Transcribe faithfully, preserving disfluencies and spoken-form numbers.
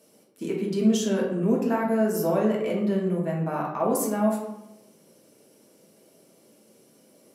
Die epidemische Notlage soll Ende November auslaufen.